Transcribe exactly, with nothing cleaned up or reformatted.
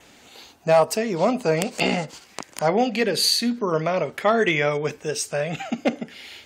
Now, I'll tell you one thing. I won't get a super amount of cardio with this thing.